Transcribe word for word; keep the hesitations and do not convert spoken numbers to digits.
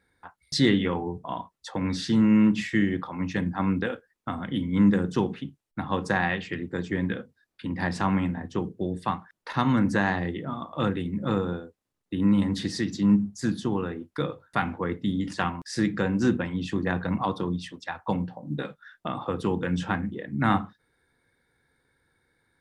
借由呃重新去 commission 他们的呃影音的作品，然后在雪梨歌剧院的平台上面来做播放。他们在呃二零二零年其实已经制作了一个返回第一章，是跟日本艺术家跟澳洲艺术家共同的呃合作跟串联。那